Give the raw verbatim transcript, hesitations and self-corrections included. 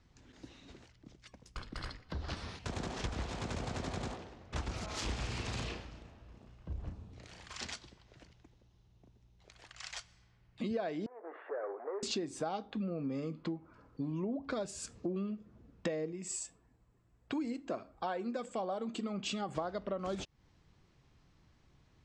E aí, neste exato momento, Lucas um Teles tuita. Ainda falaram que não tinha vaga para nós.